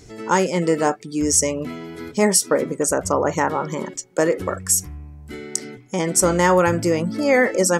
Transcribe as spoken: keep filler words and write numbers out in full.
I ended up using hairspray because that's all I had on hand, but it works. And so now what I'm doing here is I'm